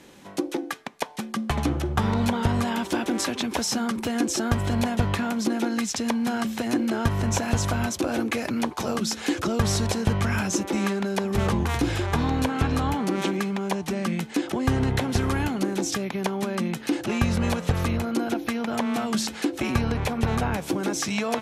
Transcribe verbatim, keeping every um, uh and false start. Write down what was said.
All my life I've been searching for something. Something never comes, never leads to nothing. Nothing satisfies, but I'm getting close, closer to the prize at the end of the road. All night long I dream of the day when it comes around and it's taken away. Leaves me with the feeling that I feel the most. Feel it come to life when I see your